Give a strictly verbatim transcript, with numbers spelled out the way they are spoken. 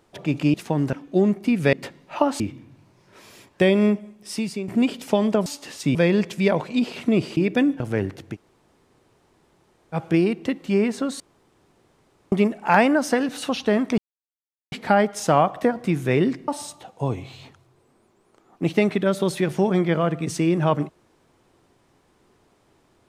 gegeben von der und die Welt hasst sie. Denn sie sind nicht von der Welt, wie auch ich nicht eben der Welt bin. Da betet Jesus und in einer Selbstverständlichkeit sagt er, die Welt hasst euch. Und ich denke, das, was wir vorhin gerade gesehen haben,